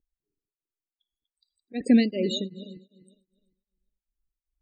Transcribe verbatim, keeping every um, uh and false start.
Recommendation.